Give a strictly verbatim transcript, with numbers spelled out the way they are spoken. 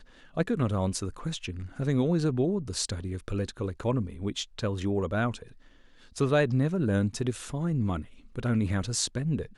I could not answer the question, having always abhorred the study of political economy, which tells you all about it, so that I had never learned to define money, but only how to spend it.